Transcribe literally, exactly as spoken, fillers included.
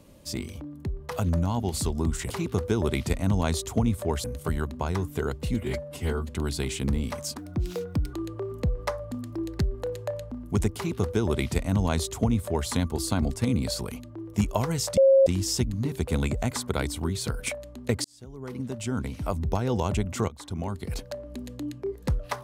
See, a novel solution, capability to analyze twenty-four seven for your biotherapeutic characterization needs. With the capability to analyze twenty-four samples simultaneously, the R S D C significantly expedites research, accelerating the journey of biologic drugs to market.